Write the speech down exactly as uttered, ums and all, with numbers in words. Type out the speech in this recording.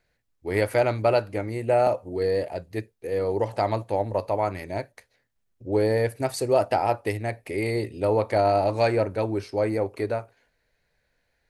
وهي فعلا بلد جميلة، وأديت آه، ورحت عملت عمرة طبعا هناك. وفي نفس الوقت قعدت هناك ايه اللي هو كغير جو شوية وكده.